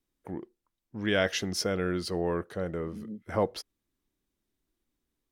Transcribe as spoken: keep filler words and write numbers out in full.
reaction centers or kind of mm-hmm. helps